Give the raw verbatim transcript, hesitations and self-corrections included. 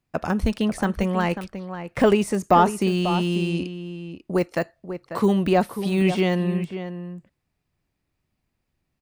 I'm thinking something I'm thinking like something like Khalees's Bossy, Bossy with the with the cumbia, cumbia fusion. fusion.